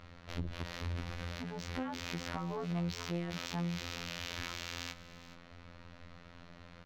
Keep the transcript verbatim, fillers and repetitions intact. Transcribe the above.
Расставки с холодным сердцем.